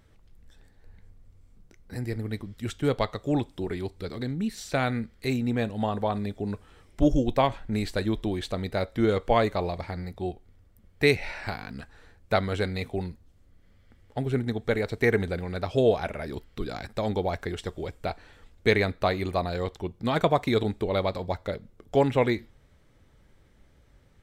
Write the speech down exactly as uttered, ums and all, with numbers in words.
en tiedä, niin kuin, just työpaikkakulttuurijuttuja, että oikein missään ei nimenomaan vaan niin kuin puhuta niistä jutuista, mitä työpaikalla vähän niin kuin tehdään tämmöisen niin kuin, onko se nyt niin kuin periaatteessa termiltä niin kuin näitä H R-juttuja, että onko vaikka just joku, että perjantai-iltana jotkut, no aika vakio tuntuu olevan, että on vaikka konsoli